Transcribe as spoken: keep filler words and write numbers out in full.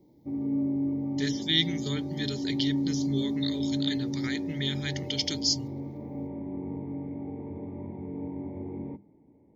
Deswegen sollten wir das Ergebnis morgen auch in einer breiten Mehrheit unterstützen.